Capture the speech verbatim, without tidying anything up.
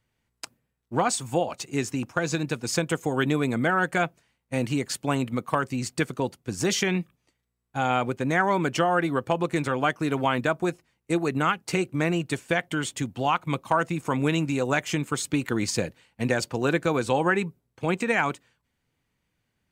Russ Vought is the president of the Center for Renewing America, and he explained McCarthy's difficult position. Uh, with the narrow majority Republicans are likely to wind up with, it would not take many defectors to block McCarthy from winning the election for Speaker, he said. And as Politico has already pointed out,